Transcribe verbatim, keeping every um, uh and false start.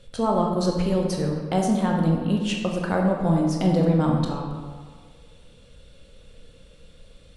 Tlaloc was appealed to as inhabiting each of the cardinal points and every mountaintop.